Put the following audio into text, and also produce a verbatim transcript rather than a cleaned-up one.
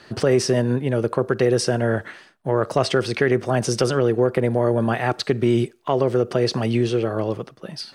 place in, you know, the corporate data center or a cluster of security appliances doesn't really work anymore when my apps could be all over the place. My users are all over the place.